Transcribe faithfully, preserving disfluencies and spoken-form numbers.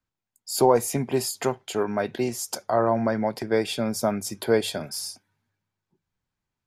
So I simply structure my list around my motivations and situations.